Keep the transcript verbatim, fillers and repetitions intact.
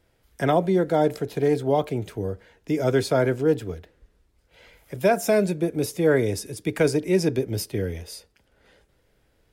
And I'll be your guide for today's walking tour, the other side of Ridgewood. If that sounds a bit mysterious, it's because it is a bit mysterious.